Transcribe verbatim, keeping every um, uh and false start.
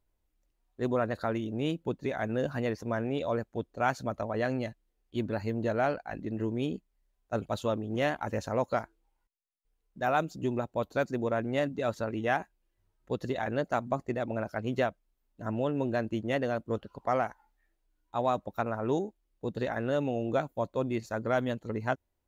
Liburannya kali ini, Putri Ane hanya ditemani oleh putra sematawayangnya, Ibrahim Jalal Andin Rumi, tanpa suaminya Arya Saloka. Dalam sejumlah potret liburannya di Australia, Putri Ane tampak tidak mengenakan hijab, namun menggantinya dengan penutup kepala. Awal pekan lalu, Putri Ane mengunggah foto di Instagram yang terlihat